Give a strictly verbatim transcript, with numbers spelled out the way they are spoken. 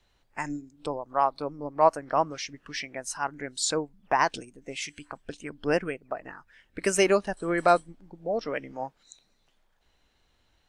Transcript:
And the Lamrot, the Lamrot and Galmos should be pushing against Hardrim so badly that they should be completely obliterated by now. Because they don't have to worry about Mojo anymore.